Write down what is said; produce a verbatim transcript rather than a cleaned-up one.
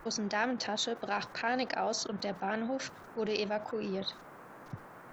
Großen Damentasche brach Panik aus und der Bahnhof wurde evakuiert.